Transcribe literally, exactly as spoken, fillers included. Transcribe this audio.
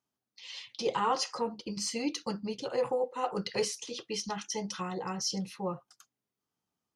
Die Art kommt in Süd- und Mitteleuropa und östlich bis nach Zentralasien vor.